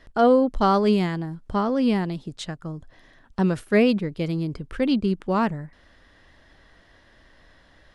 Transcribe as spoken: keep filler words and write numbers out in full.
"Oh, Pollyanna, Pollyanna," he chuckled, "I'm afraid you're getting into pretty deep water."